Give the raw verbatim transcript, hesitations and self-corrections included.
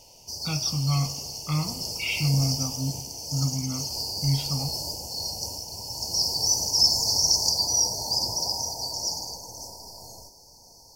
quatre-vingt-un chemin d'Arroux, zéro neuf huit cents.